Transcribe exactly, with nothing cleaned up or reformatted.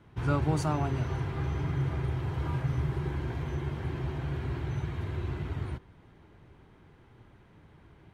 Giờ vô sao anh ạ?